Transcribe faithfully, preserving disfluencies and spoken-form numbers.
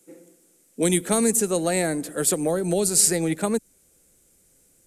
when you come into the land, or so Moses is saying, when you come into